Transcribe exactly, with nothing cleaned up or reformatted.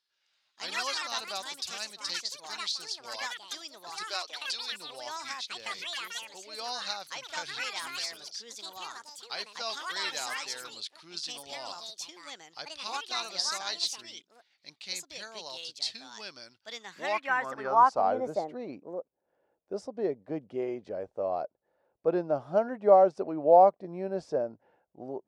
I know it's not about the time it takes to finish this walk. It's about doing the walk. It's about doing the walk each day. But we all have competitive reasons. I felt great out there and was cruising along. I popped out of a side street and came parallel to two women walking on the other side of the street. This will be a good gauge, I thought. But in the hundred yards that we walked in unison,